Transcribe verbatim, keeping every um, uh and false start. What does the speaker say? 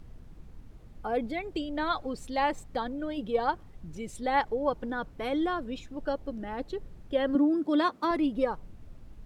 Argentina उसलै सटन्न होई गेआ जिसलै ओह् अपना पैह्ला विश्व कप मैच कैमरून कोला हारी गेआ।